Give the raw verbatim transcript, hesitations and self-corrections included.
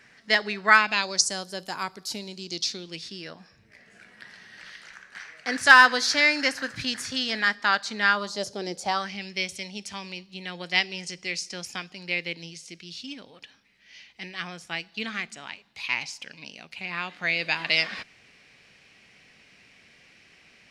that we rob ourselves of the opportunity to truly heal. And so I was sharing this with P T, and I thought, you know, I was just going to tell him this, and he told me, you know, well, that means that there's still something there that needs to be healed. And I was like, you don't have to, like, pastor me, okay? I'll pray about it.